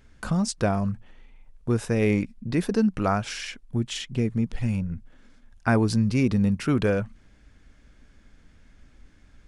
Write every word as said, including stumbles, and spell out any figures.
cast down with a diffident blush which gave me pain. I was indeed an intruder.